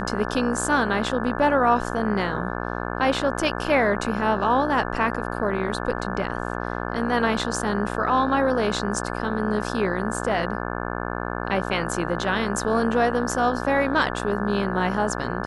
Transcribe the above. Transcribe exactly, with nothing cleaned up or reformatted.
to the king's son, I shall be better off than now. I shall take care to have all that pack of courtiers put to death, and then I shall send for all my relations to come and live here instead. I fancy the giants will enjoy themselves very much with me and my husband.